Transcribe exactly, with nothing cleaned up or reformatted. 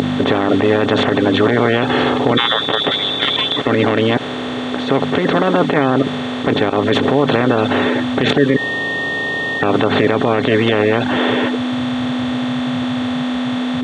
ਜਾਣਦੇ ਆ ਜਾਂ ਸਾਡੇ ਨਾਲ ਜੁੜੇ ਹੋਏ ਆ ਹੋਣੀ ਹੋਣੀ ਆ। ਸੁਖਪ੍ਰੀਤ ਹੋਣਾ ਦਾ ਧਿਆਨ ਪੰਜਾਬ ਵਿੱਚ ਬਹੁਤ ਰਹਿੰਦਾ। ਪਿਛਲੇ ਦਿਨ ਪੰਜਾਬ ਦਾ ਫੇਰਾ ਪਾ ਕੇ ਵੀ ਆਏ ਆ।